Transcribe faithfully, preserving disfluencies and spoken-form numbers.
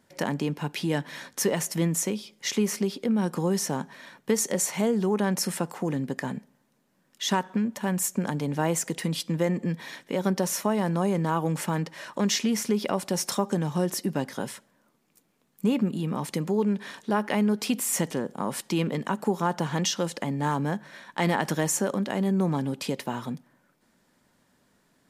an dem Papier, zuerst winzig, schließlich immer größer, bis es hell lodernd zu verkohlen begann. Schatten tanzten an den weiß getünchten Wänden, während das Feuer neue Nahrung fand und schließlich auf das trockene Holz übergriff. Neben ihm auf dem Boden lag ein Notizzettel, auf dem in akkurater Handschrift ein Name, eine Adresse und eine Nummer notiert waren.